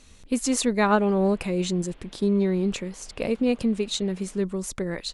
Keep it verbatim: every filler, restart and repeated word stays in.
His disregard on all occasions of pecuniary interest gave me a conviction of his liberal spirit,